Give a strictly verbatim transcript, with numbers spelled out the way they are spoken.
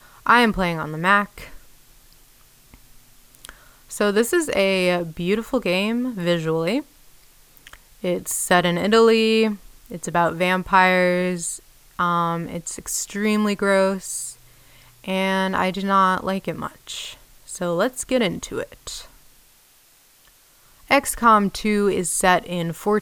I am playing on the Mac. So this is a beautiful game visually. It's set in Italy. It's about vampires. Um, it's extremely gross, and I do not like it much. So let's get into it. X COM two is set in fourteen